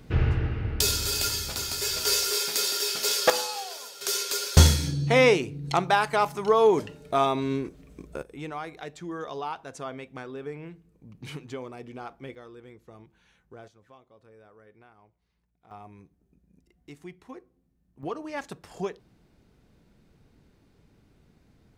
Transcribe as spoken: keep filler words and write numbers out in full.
Hey, I'm back off the road. Um, uh, you know, I, I tour a lot. That's how I make my living. Joe and I do not make our living from Rational Funk, I'll tell you that right now. Um, if we put, what do we have to put